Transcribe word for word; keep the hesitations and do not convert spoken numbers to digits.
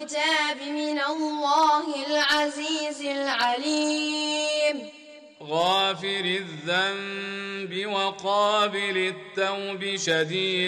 الكتاب من الله العزيز العليم غافر الذنب وقابل التوب شديد